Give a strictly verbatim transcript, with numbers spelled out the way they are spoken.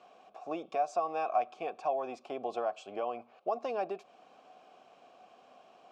complete guess on that. I can't tell where these cables are actually going. One thing I did